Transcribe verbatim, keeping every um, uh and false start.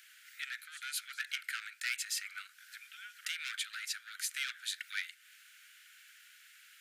In accordance with the incoming data signal, demodulator works the opposite way.